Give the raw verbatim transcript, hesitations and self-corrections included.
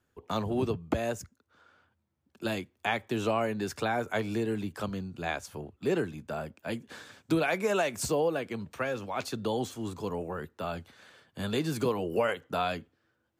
on who the best like actors are in this class, I literally come in last, fool. Literally, dog. I, dude, I get like so like impressed watching those fools go to work, dog. And they just go to work, dog.